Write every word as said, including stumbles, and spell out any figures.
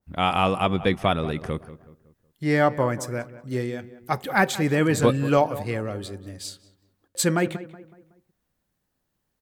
I, I'm a big fan of Lee Cook. Yeah, I'll buy into that. Yeah, yeah. Actually, there is a but, lot of heroes in this. To make